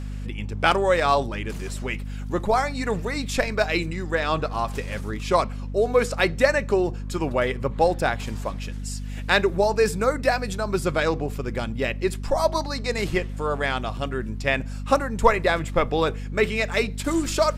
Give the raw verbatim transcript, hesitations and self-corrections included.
into Battle Royale later this week, requiring you to rechamber a new round after every shot, almost identical to the way the bolt action functions. And while there's no damage numbers available for the gun yet, it's probably going to hit for around one hundred ten, one hundred twenty damage per bullet, making it a two-shot